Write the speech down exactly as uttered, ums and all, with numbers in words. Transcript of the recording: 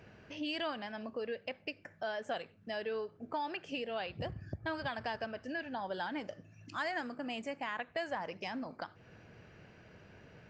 ഹീറോനെ നമുക്കൊരു EPIC sorry ഒരു comic hero ആയിട്ട് നമുക്ക് കണക്കാക്കാൻ പറ്റുന്ന ഒരു നോവലാണ് ഇത്. ആദ്യം നമുക്ക് മേജർ ക്യാരക്ടേഴ്സ് ആരൊക്കെയാണെന്ന് നോക്കാം.